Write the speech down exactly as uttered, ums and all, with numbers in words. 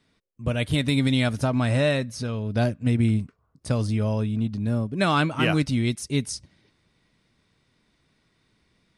but I can't think of any off the top of my head. So that maybe tells you all you need to know. But no, I'm I'm yeah. with you. It's it's